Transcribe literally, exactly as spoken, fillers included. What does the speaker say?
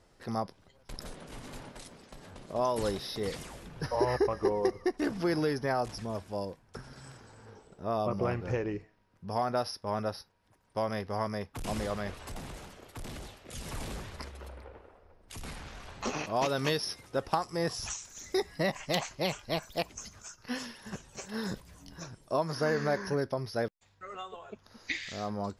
Come up. Holy shit. Oh my god. If we lose now, it's my fault. Oh, I blame Petty. Behind us, behind us. Behind me, behind me. On me, on me. Oh, the miss. The pump miss. I'm saving that clip. I'm saving. Oh my